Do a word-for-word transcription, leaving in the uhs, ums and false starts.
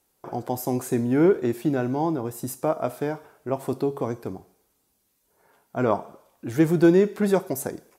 en pensant que c'est mieux et finalement ne réussissent pas à faire leurs photos correctement. Alors, je vais vous donner plusieurs conseils.